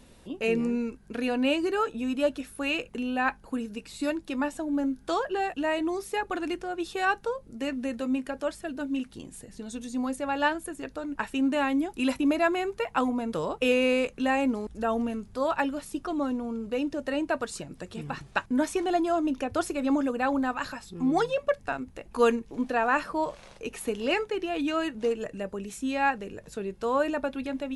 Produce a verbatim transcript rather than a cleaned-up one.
En Río Negro yo diría que fue la jurisdicción que más aumentó la, la denuncia por delito de abigeato desde dos mil catorce al dos mil quince. Si nosotros hicimos ese balance, ¿cierto?, a fin de año, y lastimeramente aumentó eh, la denuncia, la aumentó algo así como en un veinte o treinta por ciento, que mm. es bastante. No así en el año dos mil catorce, que habíamos logrado una baja mm. muy importante, con un trabajo excelente, diría yo, de la, la policía, de la, sobre todo de la patrulla antiabigeato,